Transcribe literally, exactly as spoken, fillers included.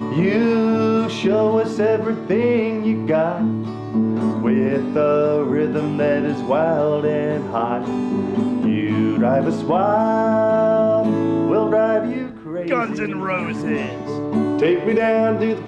You show us everything you got, with a rhythm that is wild and hot. You drive us wild, we'll drive you crazy. Guns N' Roses. Take me down to the